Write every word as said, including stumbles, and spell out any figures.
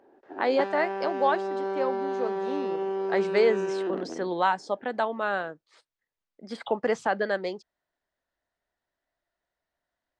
Aí até eu gosto de ter algum joguinho, às vezes, tipo, no celular, só pra dar uma descompressada na mente.